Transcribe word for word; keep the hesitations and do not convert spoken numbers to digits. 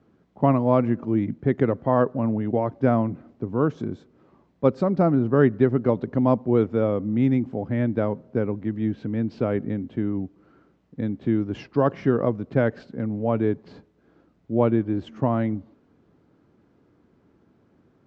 chronologically pick it apart when we walk down the verses. But sometimes it's very difficult to come up with a meaningful handout that'll give you some insight into into the structure of the text and what it what it is trying